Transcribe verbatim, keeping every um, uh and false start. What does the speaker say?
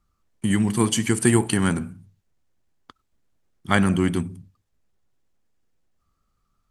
Yumurtalı çiğ köfte yok, yemedim. Aynen, duydum.